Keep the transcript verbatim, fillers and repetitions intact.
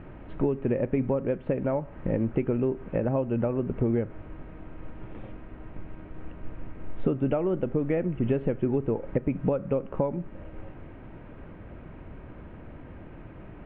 Let's go to the EpicBot website now and take a look at how to download the program. So to download the program, you just have to go to epic bot dot com